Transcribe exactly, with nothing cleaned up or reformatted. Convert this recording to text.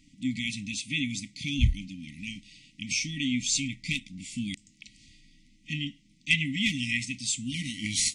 you guys in this video is the color of the water. Now, I'm sure that you've seen a cup before, and you, and you realize that this water is